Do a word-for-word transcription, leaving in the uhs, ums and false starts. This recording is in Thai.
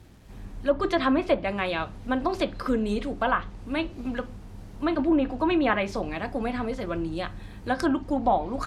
แล้วกูจะทำให้เสร็จยังไงอ่ะมันต้องเสร็จคืนนี้ถูกปะล่ะไม่ไม่กับพรุ่งนี้กูก็ไม่มีอะไรส่งไงถ้ากูไม่ทำให้เสร็จวันนี้อ่ะแล้วคือลูกกูบอกลูก